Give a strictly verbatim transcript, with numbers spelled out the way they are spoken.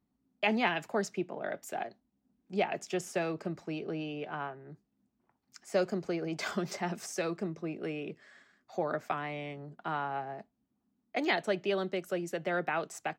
and yeah, of course people are upset. Yeah, it's just so completely, um, so completely tone deaf, so completely horrifying. Uh, and yeah, it's like the Olympics, like you said, they're about spec-